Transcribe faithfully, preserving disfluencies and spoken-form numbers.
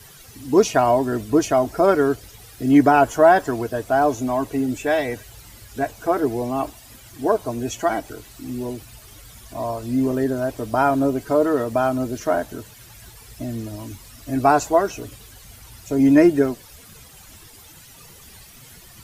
bush hog or bush hog cutter, and you buy a tractor with a thousand R P M shaft, that cutter will not work on this tractor. You will, uh, you will either have to buy another cutter or buy another tractor, and um, and vice versa. So you need to